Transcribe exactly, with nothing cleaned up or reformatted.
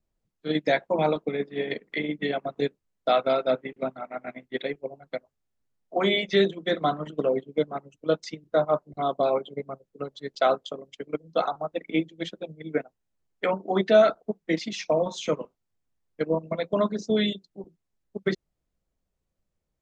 তুমি দেখো ভালো করে যে এই যে আমাদের দাদা দাদি বা নানা নানি যেটাই বলো না কেন, ওই যে যুগের মানুষগুলো, ওই যুগের মানুষগুলোর চিন্তা ভাবনা বা ওই যুগের মানুষগুলোর যে চাল চলন সেগুলো কিন্তু আমাদের এই যুগের সাথে মিলবে না। এবং ওইটা খুব বেশি সহজ সরল এবং মানে কোনো কিছুই খুব খুব বেশি